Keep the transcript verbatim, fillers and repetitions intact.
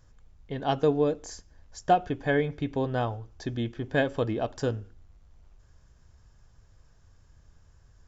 In other words, start preparing people now to be prepared for the upturn.